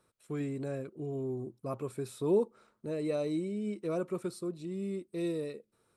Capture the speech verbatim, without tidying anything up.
Fui, né, o, lá professor, né, e aí eu era professor de eh,